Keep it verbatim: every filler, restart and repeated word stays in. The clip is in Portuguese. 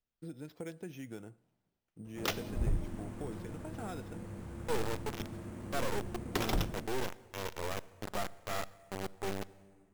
duzentos e quarenta gigas, né? De S S D. Tipo, pô, isso aí não faz nada, sabe? Pô, eu vou... Cara, eu...